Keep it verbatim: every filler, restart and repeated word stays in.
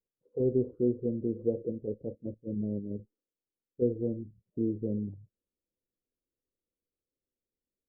For this reason, these weapons are technically known as fission fusion.